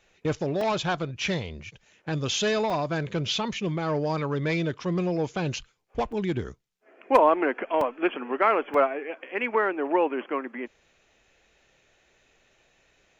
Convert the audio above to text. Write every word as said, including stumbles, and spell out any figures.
if the laws haven't changed and the sale of and consumption of marijuana remain a criminal offense, what will you do? Well, I'm going to oh, listen. Regardless of what, I, anywhere in the world, there's going to be